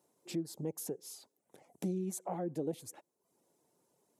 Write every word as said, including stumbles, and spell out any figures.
juice mixes. These are delicious.